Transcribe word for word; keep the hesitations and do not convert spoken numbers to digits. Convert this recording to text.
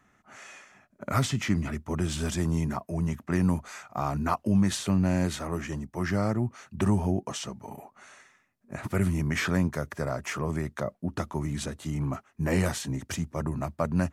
Hasiči měli podezření na únik plynu a na úmyslné založení požáru druhou osobou. První myšlenka, která člověka u takových zatím nejasných případů napadne,